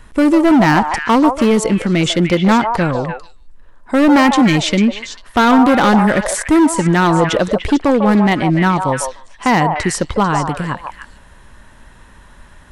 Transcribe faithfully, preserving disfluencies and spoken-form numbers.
Further than that, Alethea's information did not go. Her imagination, founded on her extensive knowledge of the people one met in novels, had to supply the gap.